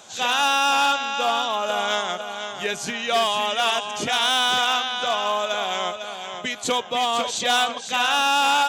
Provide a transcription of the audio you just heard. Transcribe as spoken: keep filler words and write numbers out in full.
شم دارم یه زیارت کم دارم بی تو باشم غم